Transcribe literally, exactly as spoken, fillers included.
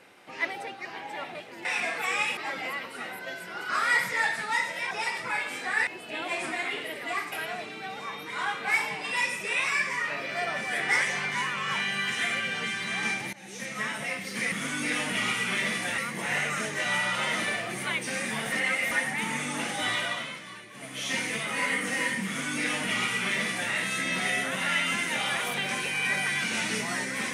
I'm gonna take your picture, okay? Okay. Awesome. So let's get dance party started. You guys ready? Yeah. All right. You guys dance?